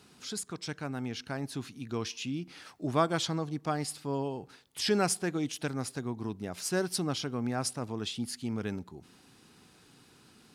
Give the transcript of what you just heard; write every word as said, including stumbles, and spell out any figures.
Wszystko czeka na mieszkańców i gości. Uwaga, szanowni państwo, trzynastego i czternastego grudnia w sercu naszego miasta w Oleśnickim Rynku.